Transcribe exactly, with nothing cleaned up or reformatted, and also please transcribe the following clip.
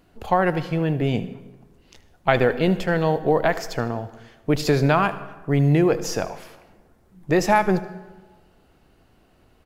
part of a human being, either internal or external, which does not renew itself. This happens